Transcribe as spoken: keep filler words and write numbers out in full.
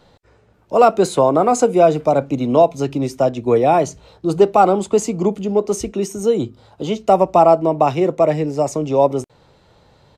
Olá pessoal, na nossa viagem para Pirenópolis, aqui no estado de Goiás, nos deparamos com esse grupo de motociclistas aí. A gente estava parado numa barreira para a realização de obras.